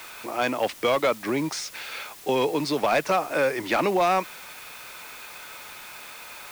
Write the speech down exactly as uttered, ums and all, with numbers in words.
ein auf Burger, Drinks und so weiter. Im Januar